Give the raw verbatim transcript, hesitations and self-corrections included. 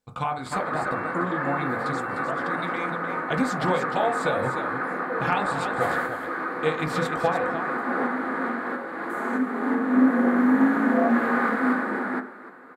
a coffee, something about the early morning that's just refreshing to me. I just enjoy it. Also, the house is quiet. It, it's just quiet.